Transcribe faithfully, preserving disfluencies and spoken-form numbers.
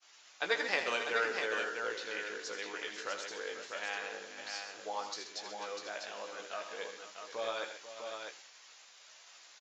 And they can handle it. They're, they're, they're teenagers, and they were interested and wanted to know that element of it. But, but